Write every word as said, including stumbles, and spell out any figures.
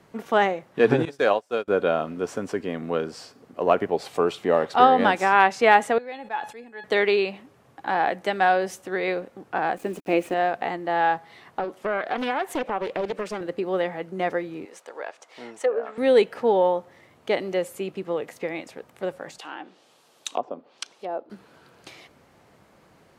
play. Yeah, didn't you say also that um, the Sensa game was a lot of people's first V R experience? Oh my gosh, yeah. So we ran about three hundred thirty uh, demos through uh, Sensa Peso, and uh, for I mean, I would say probably eighty percent of the people there had never used the Rift. Mm, so yeah. It was really cool getting to see people experience for, for the first time. Awesome. Yep.